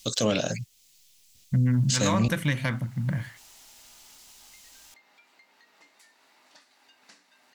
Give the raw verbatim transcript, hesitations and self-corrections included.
اكتر ولا اقل. مم. اللي هو فاهمني؟ الطفل يحبك من الآخر.